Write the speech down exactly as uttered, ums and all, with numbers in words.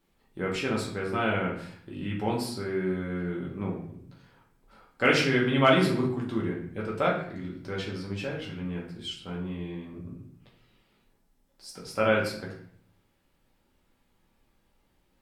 И вообще, насколько я знаю, японцы, ну, короче, минимализм в их культуре. Это так? Или ты вообще это замечаешь или нет? То есть, что они стараются как-то...